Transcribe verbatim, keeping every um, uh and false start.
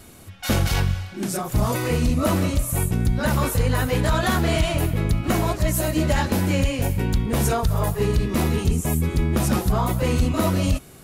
Nous enfants pays Maurice, m'avancer la main dans la main, nous montrer solidarité. Nous enfants pays Maurice, nous enfants pays Maurice.